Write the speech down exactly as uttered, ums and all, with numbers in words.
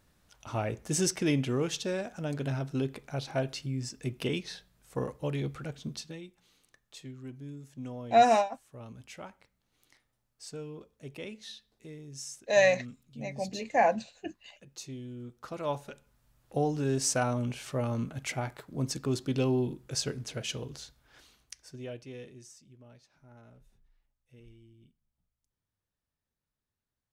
Hi, this is Cillian De Rochte, and I'm going to have a look at how to use a gate for audio production today to remove noise uh-huh. from a track. So a gate is um, é, used é to cut off all the sound from a track once it goes below a certain threshold. So the idea is you might have a